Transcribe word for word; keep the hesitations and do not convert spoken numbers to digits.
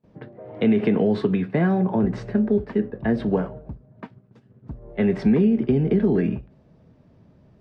and it can also be found on its temple tip as well. And it's made in Italy.